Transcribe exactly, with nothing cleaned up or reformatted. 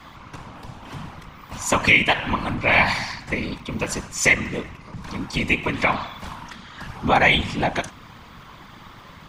Sau khi tách màn hình ra thì chúng ta sẽ xem được những chi tiết bên trong. Và đây là các